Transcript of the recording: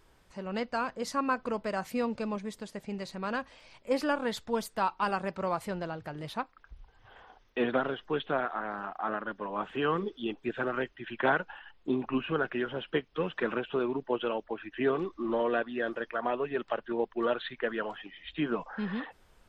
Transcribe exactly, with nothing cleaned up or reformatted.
Barceloneta, esa macrooperación que hemos visto este fin de semana, ¿es la respuesta a la reprobación de la alcaldesa? Es la respuesta a, a la reprobación y empiezan a rectificar incluso en aquellos aspectos que el resto de grupos de la oposición no le habían reclamado y el Partido Popular sí que habíamos insistido. Uh-huh.